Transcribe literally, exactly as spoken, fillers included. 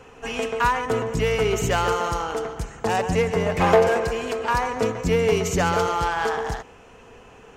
I did it on the beat, I imitation.